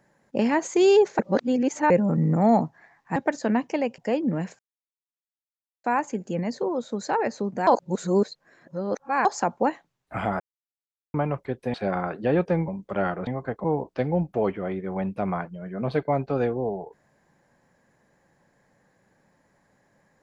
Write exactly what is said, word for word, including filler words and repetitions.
Es así, fácil utilizar, pero no. Hay personas que le que no es fácil, tiene su, su ¿sabes? Sus datos, sus, otra cosa, pues. Ajá, menos que te, o sea, ya yo tengo que comprar, tengo que co- tengo un pollo ahí de buen tamaño. Yo no sé cuánto debo